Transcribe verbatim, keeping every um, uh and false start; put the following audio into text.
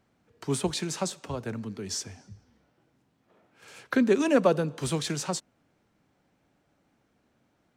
부속실 사수파가 되는 분도 있어요. 그런데 은혜 받은 부속실 사수